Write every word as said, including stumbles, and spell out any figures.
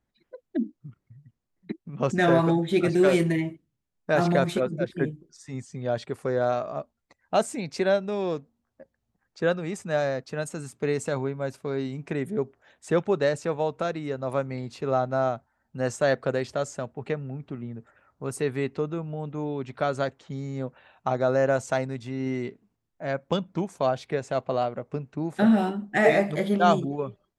Nossa, Não, é, a mão chega a acho que, doer, né? é, A acho que a mão chega pior, a acho que doer. sim, sim, acho que foi a, a- assim, tirando, tirando isso, né, tirando essas experiências ruins, mas foi incrível. Se eu pudesse, eu voltaria novamente lá na, nessa época da estação, porque é muito lindo. Você vê todo mundo de casaquinho, a galera saindo de é, pantufa, acho que essa é a palavra, pantufa, Aham. É, é, no, é no- na aquele. rua.